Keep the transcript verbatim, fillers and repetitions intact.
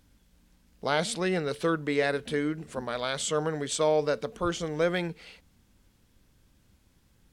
Lastly, in the third beatitude from my last sermon, we saw that the person living